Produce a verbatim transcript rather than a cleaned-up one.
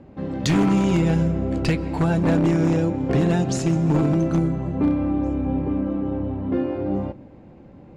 Dunia tekwa na mioyo ya ubinafsi Mungu.